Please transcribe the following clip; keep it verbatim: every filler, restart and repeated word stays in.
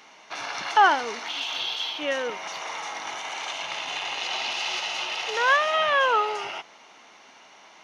Oh, shoot. No!